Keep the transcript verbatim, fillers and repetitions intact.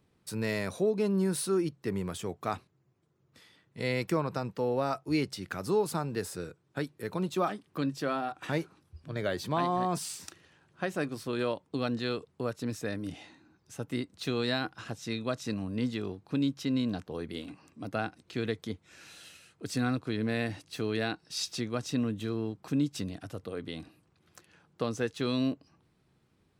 ですね。方言ニュースいってみましょうか。えー、今日の担当は植地和夫さんです。はい、えー、こんにちは。はい、こんにちは。はい、お願いします。はい、はい、最後数曜うがんじゅううわちみせみさて昼夜はちがつのにじゅうくにちになといびん、また旧暦うちなのくゆめ昼夜しちがつのじゅうくにちにあたといびんとんせちゅん